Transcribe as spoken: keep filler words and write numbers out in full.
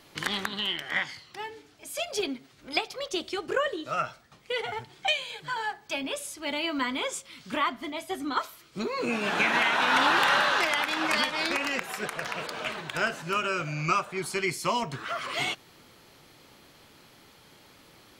um, St. John, let me take your brolly. Ah. uh, Dennis, where are your manners? Grab Vanessa's muff. Mm. Dennis, that's not a muff, you silly sod.